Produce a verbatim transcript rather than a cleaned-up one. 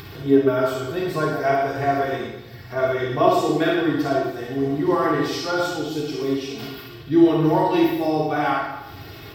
E M S, or things like that that have a have a muscle memory type thing. When you are in a stressful situation, you will normally fall back